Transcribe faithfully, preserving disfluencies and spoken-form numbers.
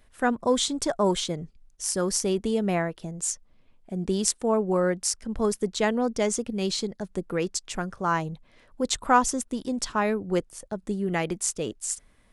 From ocean to ocean, so say the Americans, and these four words compose the general designation of the Great Trunk Line, which crosses the entire width of the United States.